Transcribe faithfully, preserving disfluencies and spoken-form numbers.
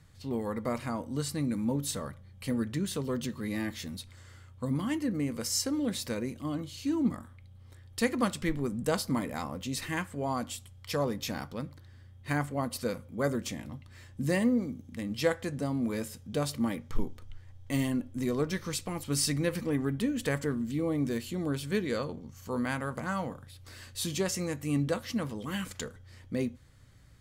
Lord about how listening to Mozart can reduce allergic reactions reminded me of a similar study on humor. Take a bunch of people with dust mite allergies, half watched Charlie Chaplin, half watched the Weather Channel, then injected them with dust mite poop, and the allergic response was significantly reduced after viewing the humorous video for a matter of hours, suggesting that the induction of laughter may